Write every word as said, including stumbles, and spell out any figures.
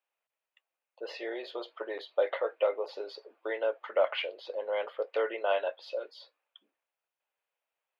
The series was produced by Kirk Douglas's Bryna Productions and ran for thirty-nine episodes.